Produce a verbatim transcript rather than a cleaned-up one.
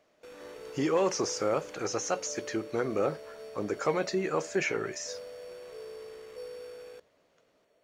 He also served as a substitute member on the Committee of Fisheries.